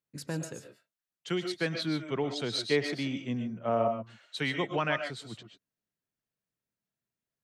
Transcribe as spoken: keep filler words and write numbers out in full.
expensive. Too expensive, but also scarcity in, um, so you've got one axis which